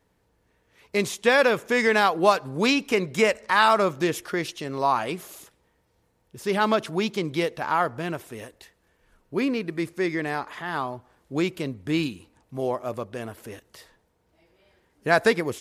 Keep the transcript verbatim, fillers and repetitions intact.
Instead of figuring out what we can get out of this Christian life, to see how much we can get to our benefit, we need to be figuring out how we can be more of a benefit. Yeah, I think it was